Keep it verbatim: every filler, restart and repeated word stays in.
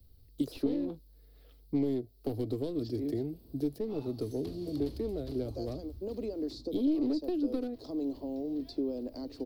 І чому? Ми погодували дитину, дитина задоволена, дитина лягла, і ми теж збираємо.